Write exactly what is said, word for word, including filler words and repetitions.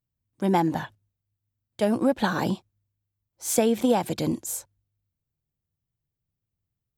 Remember, don't reply. Save the evidence.